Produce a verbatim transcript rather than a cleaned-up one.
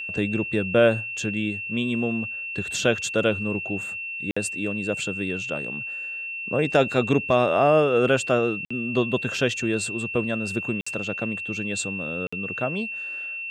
tej grupie B, czyli minimum tych trzech, czterech nurków jest i oni zawsze wyjeżdżają. No i taka grupa, a reszta do, do tych sześciu jest uzupełniane zwykłymi strażakami, którzy nie są nurkami.